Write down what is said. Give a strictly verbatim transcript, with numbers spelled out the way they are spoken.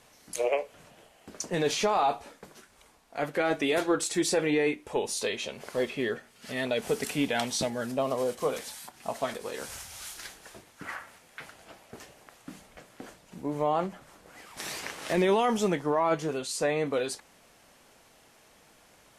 Mm-hmm. In the shop, I've got the Edwards two seventy-eight pull station right here, and I put the key down somewhere and don't know where to put it. I'll find it later. Move on. And the alarms in the garage are the same, but it's